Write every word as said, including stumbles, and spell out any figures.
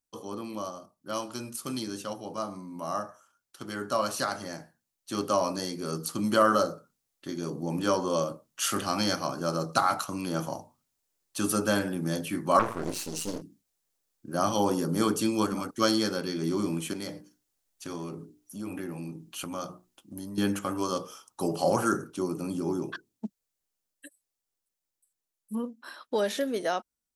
活动嘛，然后跟村里的小伙伴们玩儿，特别是到了夏天，就到那个村边儿的这个我们叫做池塘也好，叫做大坑也好，就在那里面去玩水洗性，然后也没有经过什么专业的这个游泳训练，就用这种什么民间传说的狗刨式就能游泳。嗯，我是比较